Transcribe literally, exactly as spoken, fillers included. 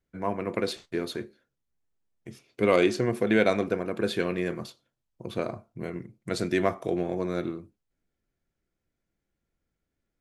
Más o menos parecido, sí. Pero ahí se me fue liberando el tema de la presión y demás. O sea, me, me sentí más cómodo con el...